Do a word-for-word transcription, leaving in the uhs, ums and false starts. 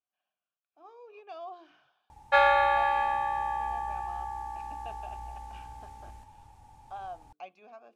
Oh, you know, nothing. Just being a grandma. um, I do have a